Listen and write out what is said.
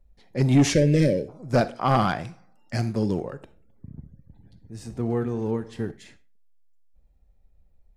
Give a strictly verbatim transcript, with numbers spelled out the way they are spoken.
And you shall know that I am the Lord. This is the word of the Lord, church.